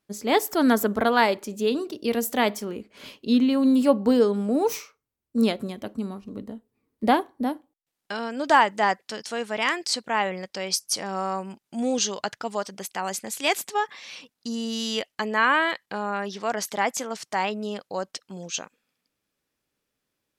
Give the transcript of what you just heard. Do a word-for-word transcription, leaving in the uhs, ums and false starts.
наследство, она забрала эти деньги и растратила их. Или у нее был муж? Нет, нет, так не может быть, да? Да, да? Э, ну да, да, т- твой вариант, все правильно. То есть э, мужу от кого-то досталось наследство, и она э, его растратила втайне от мужа.